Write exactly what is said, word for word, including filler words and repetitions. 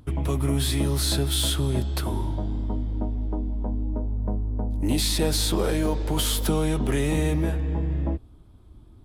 Погрузился в суету, неся свое пустое бремя.